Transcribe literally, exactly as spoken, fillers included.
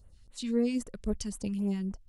She raised a protesting hand.